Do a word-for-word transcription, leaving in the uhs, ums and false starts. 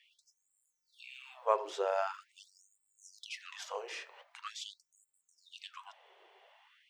Vamos a lições.